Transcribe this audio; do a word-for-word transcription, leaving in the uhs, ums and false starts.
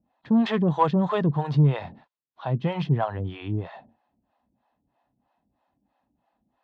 充斥着火山灰的空气还真是让人愉悦。